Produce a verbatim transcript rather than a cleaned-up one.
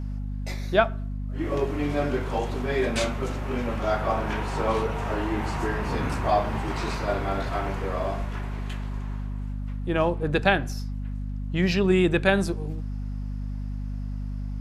Yep. Are you opening them to cultivate and then putting them back on? And if so, are you experiencing problems with just that amount of time if they're off? You know, it depends. Usually it depends.